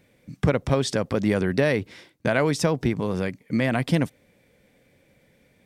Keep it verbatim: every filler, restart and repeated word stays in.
put a post up the other day that I always tell people is like, man, I can't